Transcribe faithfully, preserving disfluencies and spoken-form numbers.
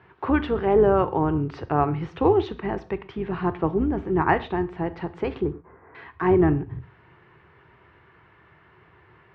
kulturelle und ähm, historische Perspektive hat, warum das in der Altsteinzeit tatsächlich einen